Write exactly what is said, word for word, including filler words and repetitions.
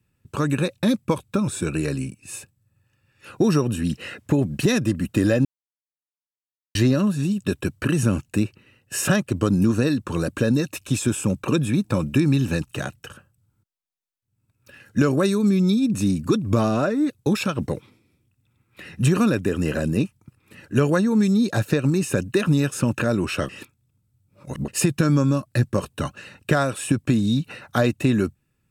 progrès importants se réalisent. Aujourd'hui, pour bien débuter l'année, j'ai envie de te présenter cinq bonnes nouvelles pour la planète qui se sont produites en deux mille vingt-quatre. Le Royaume-Uni dit « goodbye » au charbon. Durant la dernière année, le Royaume-Uni a fermé sa dernière centrale au charbon. C'est un moment important, car ce pays a été le